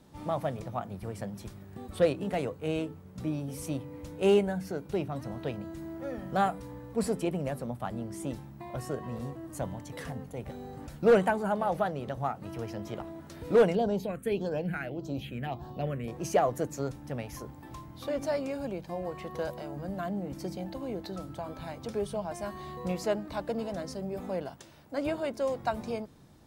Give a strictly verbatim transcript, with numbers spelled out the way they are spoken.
冒犯你的话，你就会生气。所以应该有 A、B、C。A 呢是对方怎么对你，嗯，那不是决定你要怎么反应 C， 而是你怎么去看这个。如果你当时他冒犯你的话，你就会生气了。如果你认为说这个人还无理取闹，那么你一笑置之就没事。所以在约会里头，我觉得，哎，我们男女之间都会有这种状态。就比如说，好像女生她跟一个男生约会了，那约会之后当天